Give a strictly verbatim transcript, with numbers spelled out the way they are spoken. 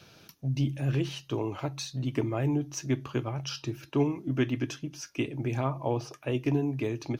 Die Errichtung hat die gemeinnützige Privatstiftung über die Betriebs GmbH aus eigenen Geldmitteln